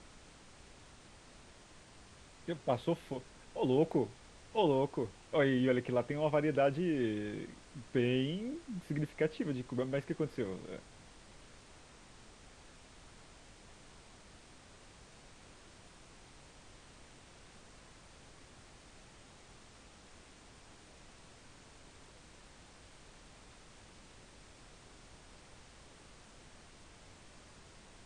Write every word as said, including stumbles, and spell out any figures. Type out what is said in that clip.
Que passou fome. Ô, louco. Ô, louco. Oi, olha que lá tem uma variedade bem significativa de Cuba. Mas o que aconteceu?